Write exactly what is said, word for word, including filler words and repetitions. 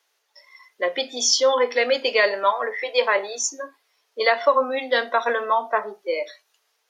La pétition réclamait également le fédéralisme et la formule d'un parlement paritaire.